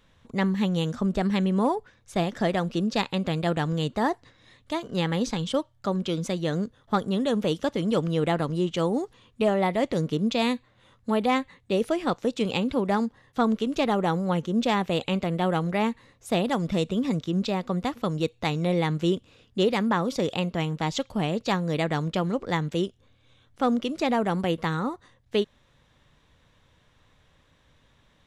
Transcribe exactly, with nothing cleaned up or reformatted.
Năm hai không hai mốt sẽ khởi động kiểm tra an toàn lao động ngày Tết. Các nhà máy sản xuất, công trường xây dựng hoặc những đơn vị có tuyển dụng nhiều lao động di trú đều là đối tượng kiểm tra. Ngoài ra, để phối hợp với chuyên án thu đông, phòng kiểm tra lao động ngoài kiểm tra về an toàn lao động ra, sẽ đồng thời tiến hành kiểm tra công tác phòng dịch tại nơi làm việc để đảm bảo sự an toàn và sức khỏe cho người lao động trong lúc làm việc. Phòng kiểm tra lao động bày tỏ, việc